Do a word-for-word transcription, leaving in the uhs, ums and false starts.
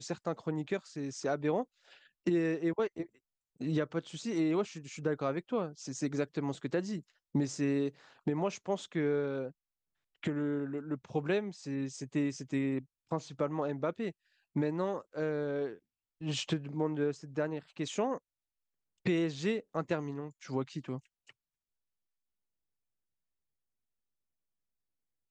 certains chroniqueurs, c'est c'est aberrant. Et, et ouais, et- il n'y a pas de souci. Et ouais, je suis, je suis d'accord avec toi. C'est c'est exactement ce que tu as dit. Mais c'est, mais moi, je pense que que le, le- le problème, c'est- c'était, c'était principalement Mbappé. Maintenant, euh, je te demande euh, cette dernière question. P S G, Inter Milan, tu vois qui, toi?